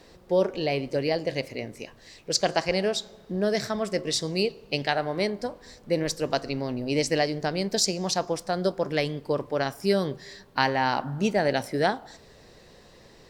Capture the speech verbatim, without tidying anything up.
por la editorial de referencia. Los cartageneros no dejamos de presumir en cada momento de nuestro patrimonio y desde el Ayuntamiento seguimos apostando por la incorporación a la vida de la ciudad